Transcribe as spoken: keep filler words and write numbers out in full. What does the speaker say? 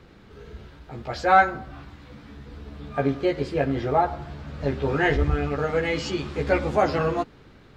En passant, habitat ici a Mijobat, el torneig amb el revenir així, i quelquefois es remunta.